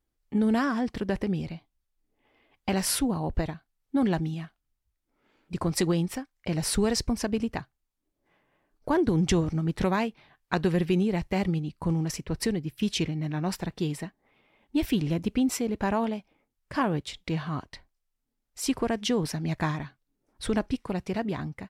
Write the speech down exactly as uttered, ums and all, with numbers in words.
non ha altro da temere. È la sua opera, non la mia. Di conseguenza è la sua responsabilità. Quando un giorno mi trovai a dover venire a termini con una situazione difficile nella nostra chiesa, mia figlia dipinse le parole «Courage, dear heart», «Sii coraggiosa, mia cara», su una piccola tela bianca